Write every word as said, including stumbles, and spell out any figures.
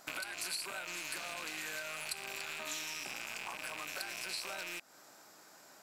Back, just let me go, yeah. I'm coming back, just let me